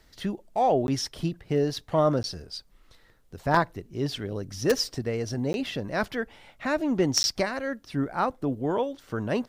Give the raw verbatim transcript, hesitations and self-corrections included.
to always keep his promises. The fact that Israel exists today as a nation, after having been scattered throughout the world for